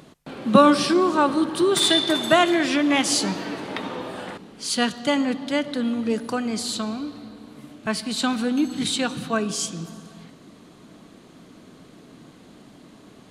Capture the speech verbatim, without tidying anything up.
Bonjour à vous tous, cette belle jeunesse. Certaines têtes, nous les connaissons parce qu'ils sont venus plusieurs fois ici.